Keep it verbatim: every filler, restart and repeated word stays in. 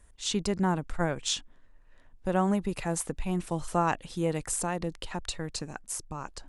She did not approach, but only because the painful thought he had excited kept her to that spot.